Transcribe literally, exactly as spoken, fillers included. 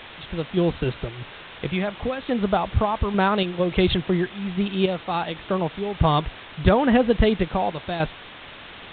for the fuel system. If you have questions about proper mounting location for your E Z E F I external fuel pump, don't hesitate to call the Fast